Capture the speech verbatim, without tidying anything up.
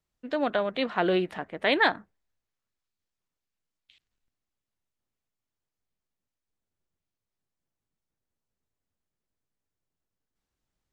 কিন্তু মোটামুটি ভালোই থাকে, তাই না?